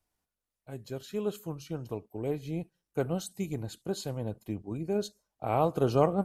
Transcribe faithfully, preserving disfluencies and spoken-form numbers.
A exercir les funcions del Col·legi que no estiguin expressament atribuïdes a altres òrgans